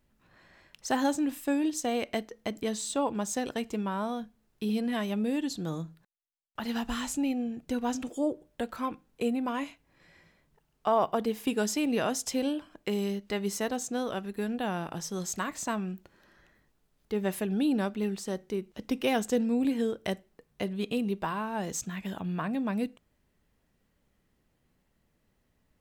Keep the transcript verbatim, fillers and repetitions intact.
Så jeg havde sådan en følelse af, at, at jeg så mig selv rigtig meget i hende her, jeg mødtes med. Og det var bare sådan en, det var bare sådan en ro, der kom ind i mig. Og, og det fik os egentlig også til, øh, da vi satte os ned og begyndte at, at sidde og snakke sammen. Det er i hvert fald min oplevelse, at det, at det gav os den mulighed, at, at vi egentlig bare snakkede om mange, mange